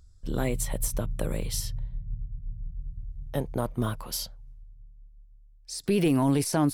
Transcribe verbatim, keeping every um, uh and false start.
Lights had stopped the race. And not Markus. Speeding only sounds